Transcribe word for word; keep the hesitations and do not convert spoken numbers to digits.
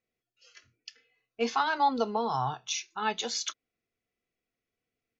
If I'm on the march, I just